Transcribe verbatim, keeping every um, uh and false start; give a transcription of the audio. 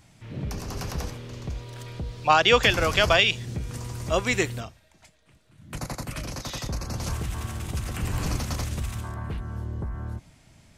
Mario खेल रहे हो क्या भाई? अभी देखना।